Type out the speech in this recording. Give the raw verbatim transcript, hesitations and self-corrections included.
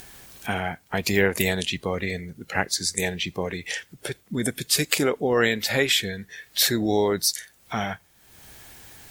uh, idea of the energy body and the practice of the energy body, but with a particular orientation towards uh,